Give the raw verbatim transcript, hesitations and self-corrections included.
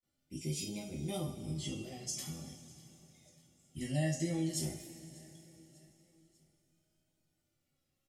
Because you never know when's your last time. Your last day on this earth.